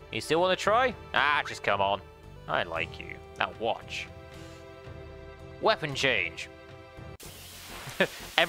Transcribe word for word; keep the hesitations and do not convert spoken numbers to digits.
You still want to try? Ah, just come on. I like you. Now watch. Weapon change. Every